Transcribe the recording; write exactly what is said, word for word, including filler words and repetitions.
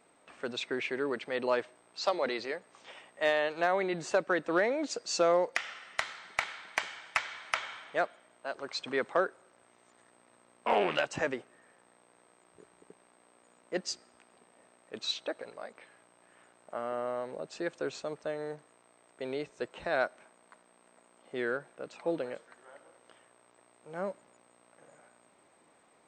for the screw shooter, which made life somewhat easier. And now we need to separate the rings, so yep, that looks to be apart. Oh, that's heavy. It's it's sticking, Mike. Um, let's see if there's something beneath the cap here that's holding it. No.